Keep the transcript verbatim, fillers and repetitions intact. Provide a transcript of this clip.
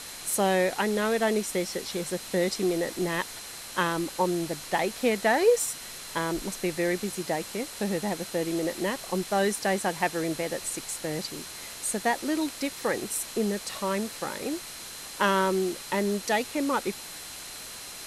So I know it only says that she has a thirty minute nap um, on the daycare days. Um, must be a very busy daycare for her to have a thirty minute nap. On those days I'd have her in bed at six thirty. So that little difference in the time frame, um, and daycare might be